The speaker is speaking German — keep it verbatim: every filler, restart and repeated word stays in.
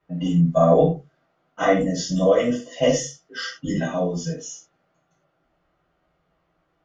den Bau eines neuen Festspielhauses.